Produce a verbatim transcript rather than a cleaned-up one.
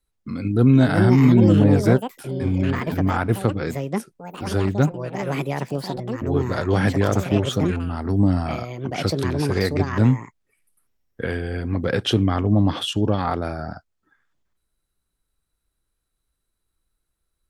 من ضمن من ضمن أهم أهم المميزات المميزات إن إن المعرفة المعرفة بقت بقت زايدة، زايدة، وبقى الواحد يعرف يوصل وبقى للمعلومة الواحد بشكل يعرف سريع يوصل جدا. للمعلومة آه، ما بقتش بشكل المعلومة سريع محصورة جدا. على آه، ما بقتش المعلومة محصورة على